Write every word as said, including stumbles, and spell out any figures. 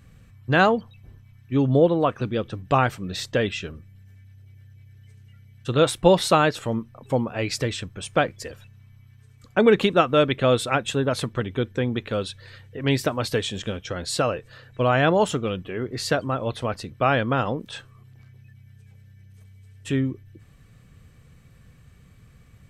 Now, you'll more than likely be able to buy from this station. So that's both sides from, from a station perspective. I'm going to keep that there because actually that's a pretty good thing, because it means that my station is going to try and sell it. What I am also going to do is set my automatic buy amount to